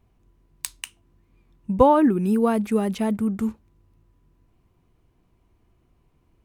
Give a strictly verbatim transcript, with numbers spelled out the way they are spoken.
Bọ́ọ̀lù níwájú ajá dúdú.